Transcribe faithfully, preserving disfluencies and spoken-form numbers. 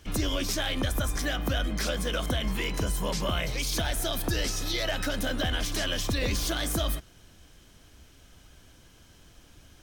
Sieh ruhig ein, dass das knapp werden könnte, doch dein Weg ist vorbei. Ich scheiß auf dich, jeder könnte an deiner Stelle stehen. Ich scheiß auf